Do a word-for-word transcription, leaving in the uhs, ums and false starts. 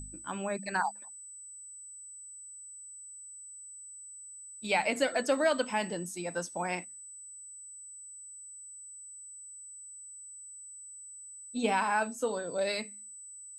I'm waking up. Yeah, it's a it's a real dependency at this point. Yeah, absolutely.